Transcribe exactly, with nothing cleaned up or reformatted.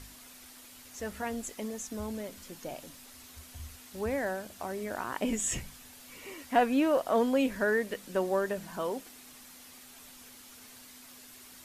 So friends, in this moment today, where are your eyes? Have you only heard the word of hope?